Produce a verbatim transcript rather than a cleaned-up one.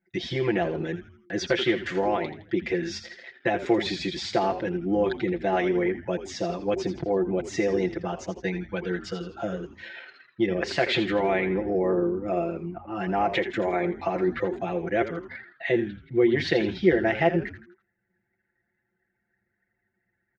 the human element, especially of drawing, because that forces you to stop and look and evaluate what's uh, what's important, what's salient about something, whether it's a, a you know a section drawing or um, an object drawing, pottery profile, whatever. And what you're saying here, and I hadn't